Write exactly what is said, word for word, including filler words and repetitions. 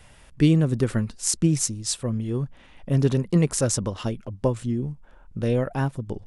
Being of a different species from you, and at an inaccessible height above you, they are affable.